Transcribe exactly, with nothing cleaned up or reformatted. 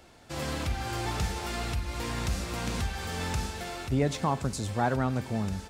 The Edge Conference is right around the corner.